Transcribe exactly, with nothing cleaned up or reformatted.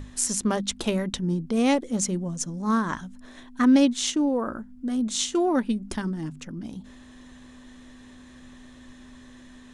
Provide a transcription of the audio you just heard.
as much cared to me dead as he was alive. I made sure, made sure he'd come after me.